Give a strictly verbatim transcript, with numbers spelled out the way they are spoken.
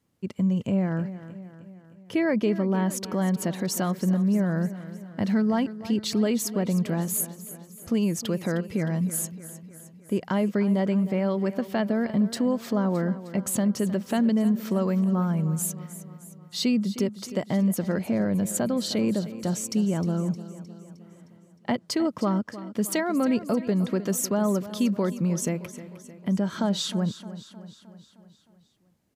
in the air. Kira gave a last glance at herself in the mirror, at her light peach lace wedding dress, pleased with her appearance. The ivory netting veil with a feather and tulle flower accented the feminine flowing lines. She'd dipped the ends of her hair in a subtle shade of dusty yellow. At two o'clock, the ceremony opened with the swell of keyboard music, and a hush went